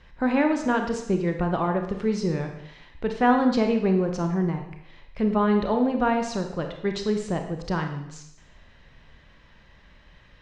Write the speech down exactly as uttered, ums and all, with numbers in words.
Her hair was not disfigured by the art of the friseur, but fell in jetty ringlets on her neck, confined only by a circlet richly set with diamonds.